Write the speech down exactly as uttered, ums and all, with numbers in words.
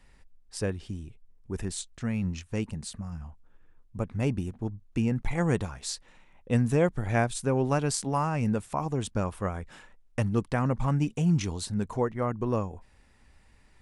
said he, with his strange vacant smile. "But maybe it will be in paradise, and there perhaps they will let us lie in the Father's belfry, and look down upon the angels in the courtyard below."